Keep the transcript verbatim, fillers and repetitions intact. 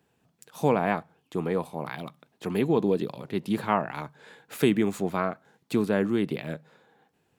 后来啊就没有后来了，就没过多久，这笛卡尔啊肺病复发，就在瑞典